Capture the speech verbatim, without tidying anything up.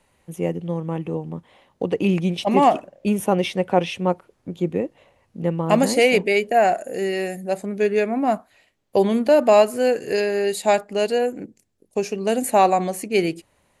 ziyade normal doğuma. O da ilginçtir ki Ama insan işine karışmak gibi ne Ama manaysa. şey Beyda, e, lafını bölüyorum ama onun da bazı e, şartların, koşulların sağlanması gerekiyor.